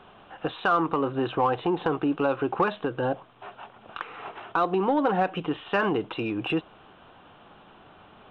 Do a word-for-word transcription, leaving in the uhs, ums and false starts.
a sample of this writing. Some people have requested that. I'll be more than happy to send it to you. Just